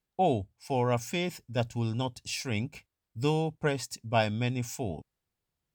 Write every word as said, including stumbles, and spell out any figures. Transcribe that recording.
Oh, for a faith that will not shrink, though pressed by many foes.